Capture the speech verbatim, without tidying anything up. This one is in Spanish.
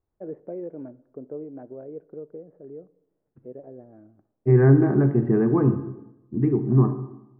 La de Spider-Man, con Tobey Maguire creo que salió. Era la... Era la, la que hacía de Gwen. Digo, no.